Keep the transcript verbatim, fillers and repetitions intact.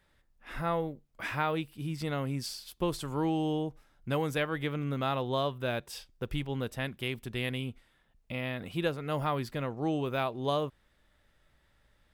how how he he's you know he's supposed to rule. No one's ever given him the amount of love that the people in the tent gave to Danny, and he doesn't know how he's going to rule without love.